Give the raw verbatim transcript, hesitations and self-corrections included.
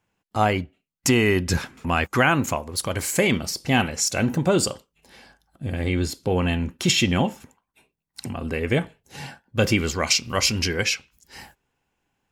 I did. My grandfather was quite a famous pianist and composer. Uh, he was born in Kishinev, Moldavia, but he was Russian, Russian Jewish.